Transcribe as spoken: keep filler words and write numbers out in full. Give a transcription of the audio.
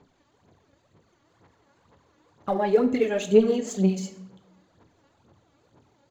О моем перерождении в слизь.